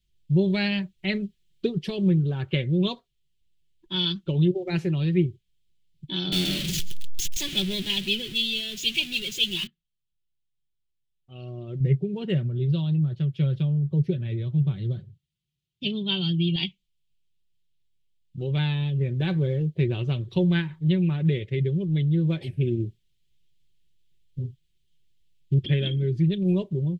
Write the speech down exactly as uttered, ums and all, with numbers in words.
Vô va, em tự cho mình là kẻ ngu ngốc. À. Cậu nghĩ vô va sẽ nói cái gì? Ờ, chắc là vô va ví dụ như uh, xin phép đi vệ sinh à? Ờ, đấy cũng có thể là một lý do, nhưng mà trong chờ trong câu chuyện này thì nó không phải như vậy. Thế vô va bảo gì vậy? Vô va liền đáp với thầy giáo rằng không ạ, à, nhưng mà để thầy đứng một mình như vậy thì thầy là người duy nhất ngu ngốc đúng không?